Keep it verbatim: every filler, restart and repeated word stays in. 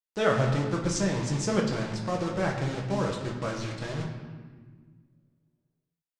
They are hunting for Pasangs and scimitans farther back in the forest, replies Zertan.